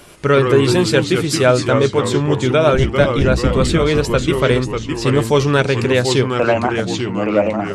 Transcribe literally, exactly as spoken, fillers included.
Però la intel·ligència artificial també pot ser un motiu de delicte i la situació hagués estat diferent si no fos una recreació.